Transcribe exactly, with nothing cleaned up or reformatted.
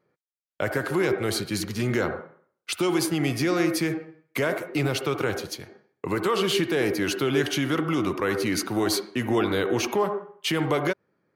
А как вы относитесь к деньгам? Что вы с ними делаете, как и на что тратите? Вы тоже считаете, что легче верблюду пройти сквозь игольное ушко, чем богат...